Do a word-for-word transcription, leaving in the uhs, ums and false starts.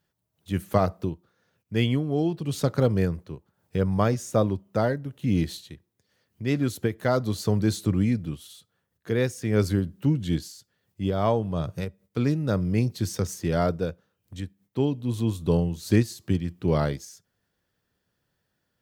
De fato, nenhum outro sacramento é mais salutar do que este. Nele os pecados são destruídos, crescem as virtudes e a alma é plenamente saciada de todos os dons espirituais.